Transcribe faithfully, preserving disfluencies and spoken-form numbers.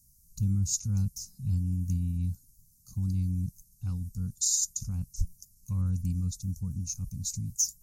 Dimmerstraat and the Koning Albert Straat are the most important shopping streets.